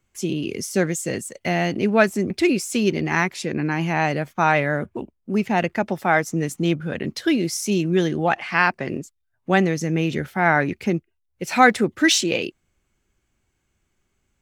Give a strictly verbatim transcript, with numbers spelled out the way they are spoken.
services. And it wasn't until you see it in action. And I had a fire. We've had a couple fires in this neighborhood. Until you see really what happens when there's a major fire, you can, it's hard to appreciate